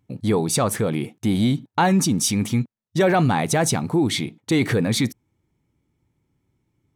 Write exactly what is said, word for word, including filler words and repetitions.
有效策略：第一，安静倾听，要让买家讲故事，这可能是